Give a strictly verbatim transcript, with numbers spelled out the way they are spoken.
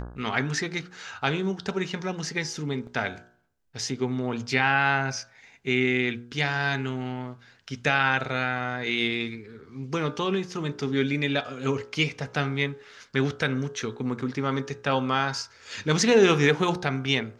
No, hay música que... A mí me gusta, por ejemplo, la música instrumental, así como el jazz, el piano, guitarra, eh, bueno, todos los instrumentos, violines, la- orquestas también, me gustan mucho, como que últimamente he estado más... La música de los videojuegos también,